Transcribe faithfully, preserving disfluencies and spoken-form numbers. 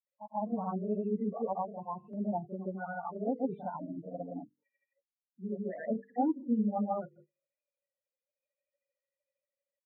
It's going to be more